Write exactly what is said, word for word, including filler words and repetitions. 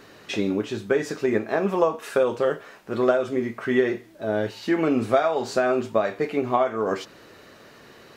machine, which is basically an envelope filter that allows me to create uh, human vowel sounds by picking harder or